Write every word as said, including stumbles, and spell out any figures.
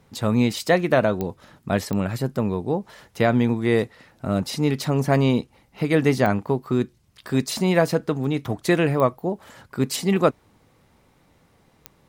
정의의 시작이다라고 말씀을 하셨던 거고 대한민국의 어, 친일 청산이 해결되지 않고 그, 그 친일하셨던 분이 독재를 해왔고 그 친일과